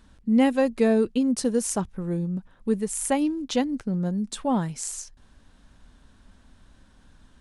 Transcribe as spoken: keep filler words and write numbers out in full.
Never go into the supper room with the same gentleman twice.